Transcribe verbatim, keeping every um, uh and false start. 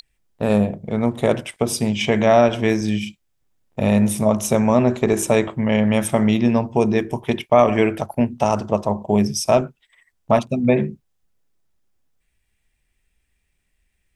É, eu não quero, tipo assim, chegar às vezes é, no final de semana, querer sair com minha, minha família e não poder porque, tipo, ah, o dinheiro tá contado para tal coisa, sabe? Mas também,